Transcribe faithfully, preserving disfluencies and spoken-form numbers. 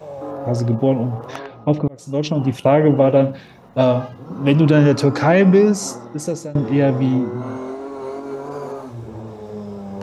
Also geboren und aufgewachsen in Deutschland. Und die Frage war dann, äh, wenn du dann in der Türkei bist, ist das dann eher wie